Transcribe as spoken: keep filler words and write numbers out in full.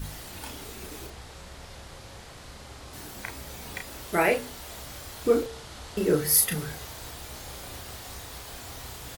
Right? We're your store.